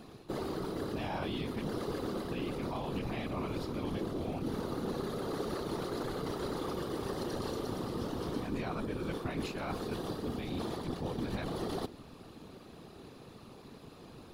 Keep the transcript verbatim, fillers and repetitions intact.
Now you can, so you can hold your hand on it, it's a little bit warm. And the other bit of the crankshaft that would be important to have